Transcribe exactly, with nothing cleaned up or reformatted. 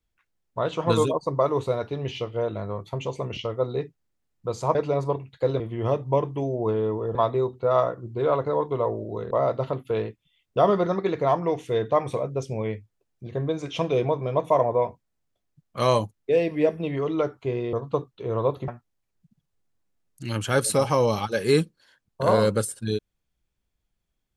معلش محمد هو بالظبط. اصلا بقاله سنتين مش شغال، يعني ما تفهمش اصلا مش شغال ليه. بس حتى تلاقي ناس برضو بتتكلم ريفيوهات برضو و- وإعلان عليه وبتاع. الدليل على كده برضو لو بقى دخل في، يا عم البرنامج اللي كان عامله في بتاع المسابقات ده اسمه ايه؟ اللي كان بينزل شنطه من مدفع رمضان. اه جايب يا ابني بيقول لك ايرادات ايرادات كبيره. انا مش عارف صراحه هو على ايه. آه اه بس